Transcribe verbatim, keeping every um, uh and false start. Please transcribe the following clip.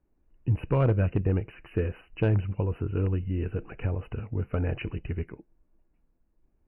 In spite of academic success, James Wallace's early years at Macalester were financially difficult.